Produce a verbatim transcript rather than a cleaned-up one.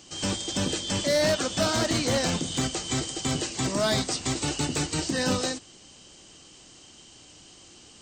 Everybody else, right, still in